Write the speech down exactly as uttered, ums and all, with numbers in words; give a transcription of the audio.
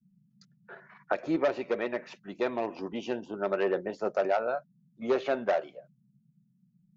Aquí bàsicament expliquem els orígens d'una manera més detallada i llegendària.